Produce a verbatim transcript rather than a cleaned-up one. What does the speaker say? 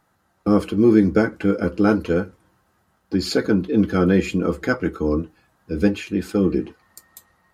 After moving back to Atlanta, the second incarnation of Capricorn eventually folded.